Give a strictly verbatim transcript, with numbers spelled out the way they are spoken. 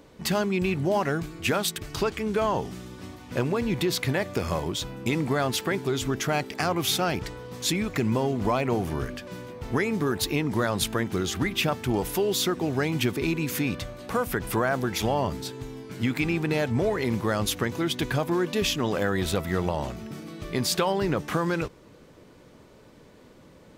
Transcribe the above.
Time you need water, just click and go. And when you disconnect the hose, in-ground sprinklers retract out of sight, so you can mow right over it. Rainbird's in-ground sprinklers reach up to a full circle range of eighty feet, perfect for average lawns. You can even add more in-ground sprinklers to cover additional areas of your lawn. Installing a permanent